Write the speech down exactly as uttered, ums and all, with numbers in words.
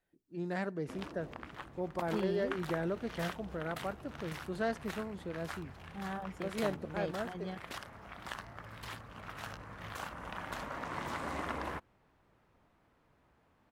y unas cervecitas, como para darle, sí. Y ya lo que quieran comprar aparte, pues tú sabes que eso funciona así. Ah, sí, sí, siento, además te...